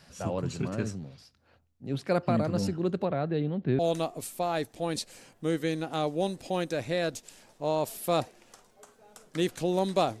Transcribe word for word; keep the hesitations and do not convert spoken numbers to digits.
Da Sim, hora demais, moço. E os caras pararam na segunda temporada e aí não teve. On five points, moving uh, one point ahead of uh, Neve Columba.